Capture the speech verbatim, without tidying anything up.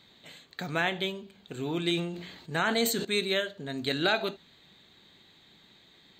commanding, ruling, ನಾನೇ superior, ನನಗೆಲ್ಲ ಗೊತ್ತು